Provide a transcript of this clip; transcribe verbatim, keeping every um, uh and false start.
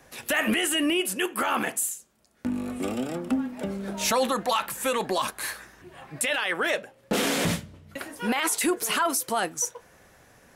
That mizzen needs new grommets. Shoulder block, fiddle block. Dead-eye rib. Mast hoops, house plugs.